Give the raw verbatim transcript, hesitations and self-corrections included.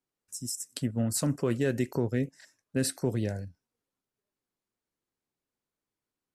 artistes qui vont s'employer à décorer l'Escurial.